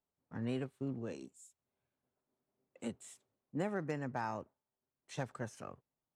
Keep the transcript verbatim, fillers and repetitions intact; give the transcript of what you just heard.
our native food ways. It's never been about Chef Crystal.